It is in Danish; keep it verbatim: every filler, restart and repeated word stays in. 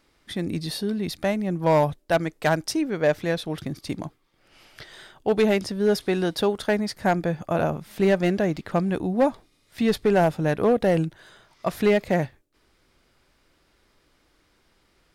i det sydlige Spanien, hvor der med garanti vil være flere solskinstimer. O B har indtil videre spillet to træningskampe, og der er flere venter i de kommende uger. Fire spillere har forladt Ådalen, og flere kan